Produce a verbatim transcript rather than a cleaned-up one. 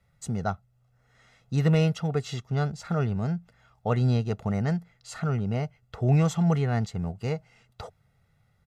씁니다. 이듬해인 천구백칠십구 년 산울림은 어린이에게 보내는 산울림의 동요 선물이라는 제목의